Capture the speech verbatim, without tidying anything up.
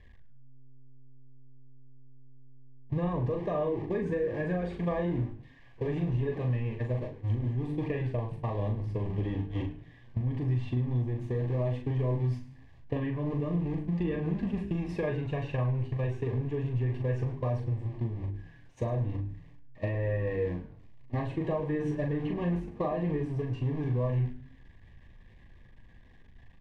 Não, total. Pois é, mas eu acho que vai. Hoje em dia também, essa, justo do que a gente estava falando sobre muitos estímulos, etcétera, eu acho que os jogos também vão mudando muito e é muito difícil a gente achar um que vai ser, um de hoje em dia que vai ser um clássico no futuro, sabe? É, acho que talvez é meio que uma reciclagem desses antigos, igual a gente.